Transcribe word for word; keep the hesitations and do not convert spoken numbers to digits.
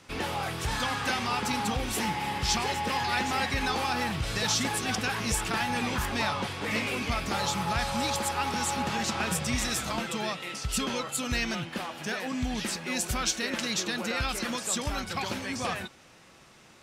Doktor Martin Thomsen schaut noch einmal genauer hin. Der Schiedsrichter ist keine Luft mehr. Den Unparteiischen bleibt nichts anderes übrig, als dieses Traumtor zurückzunehmen. Der Unmut ist verständlich. Stenderas Emotionen kochen über.